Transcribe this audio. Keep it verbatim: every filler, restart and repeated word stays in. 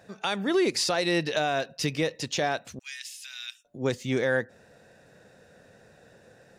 I'm really excited uh, to get to chat with uh, with you, Eric.